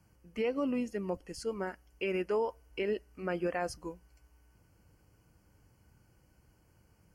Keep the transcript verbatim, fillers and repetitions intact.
Diego Luis de Moctezuma heredó el mayorazgo.